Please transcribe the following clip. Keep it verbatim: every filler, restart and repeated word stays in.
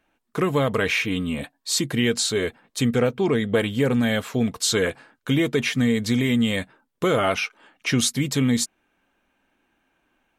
Кровообращение, секреция, температура и барьерная функция, клеточное деление, pH, чувствительность